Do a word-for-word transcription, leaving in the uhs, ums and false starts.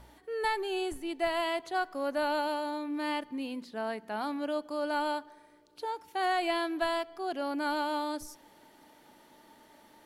Ne nézz ide, csak oda, mert nincs rajtam rokola, csak fejembe koronasz.